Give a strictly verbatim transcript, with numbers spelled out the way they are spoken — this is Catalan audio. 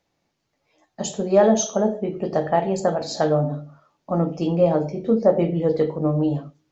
Estudià a l'Escola de Bibliotecàries de Barcelona, on obtingué el títol de biblioteconomia.